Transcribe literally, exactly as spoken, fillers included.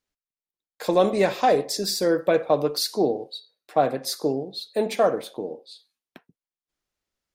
Columbia Heights is served by public schools, private schools, and charter schools.